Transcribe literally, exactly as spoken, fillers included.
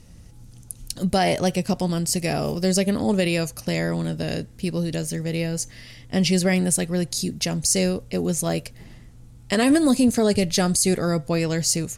But like a couple months ago, there's like an old video of Claire, one of the people who does their videos, and she was wearing this like really cute jumpsuit. It was like, and I've been looking for like a jumpsuit or a boiler suit